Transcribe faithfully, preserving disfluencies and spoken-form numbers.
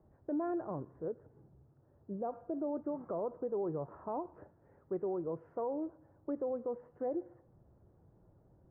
The man answered, "Love the Lord your God with all your heart, with all your soul, with all your strength,